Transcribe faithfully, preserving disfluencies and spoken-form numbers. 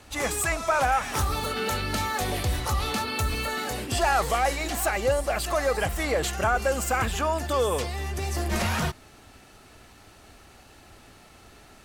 Sem parar. Já vai ensaiando as coreografias pra dançar junto.